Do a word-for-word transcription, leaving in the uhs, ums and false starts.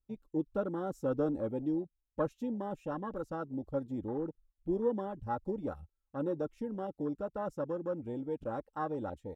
ઉત્તરમાં southern avenue, પશ્ચિમમાં Shyamaprasad Mukherjee road, પૂર્વમાં ઢાકુરિયા અને દક્ષિણમાં કોલકાતા સબઅર્બન રેલવે ટ્રેક આવેલા છે.